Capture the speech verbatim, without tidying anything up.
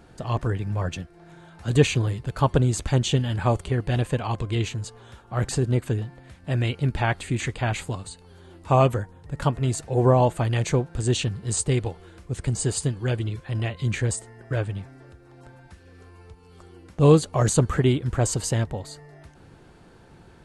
operating margin. Additionally, the company's pension and healthcare benefit obligations are significant and may impact future cash flows. However, the company's overall financial position is stable with consistent revenue and net interest revenue. Those are some pretty impressive samples.